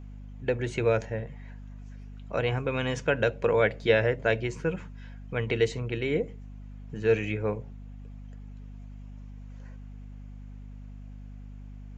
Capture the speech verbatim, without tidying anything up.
W C बात है। और यहाँ पे मैंने इसका डक प्रोवाइड किया है ताकि सिर्फ वेंटिलेशन के लिए ज़रूरी हो।